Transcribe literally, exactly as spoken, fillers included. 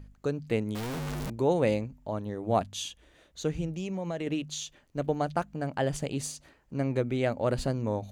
continue going on your watch. So, hindi mo marireach na pumatak ng alas sais ng gabi ang orasan mo